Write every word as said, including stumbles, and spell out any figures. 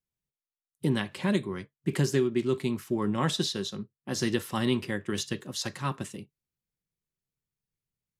in that category because they would be looking for narcissism as a defining characteristic of psychopathy.